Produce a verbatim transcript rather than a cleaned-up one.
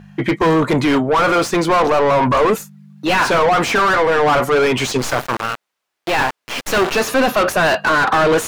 people who can do one of those things well, let alone both. Yeah. So I'm sure we're going to learn a lot of really interesting stuff from her. Yeah. So just for the folks that uh, are listening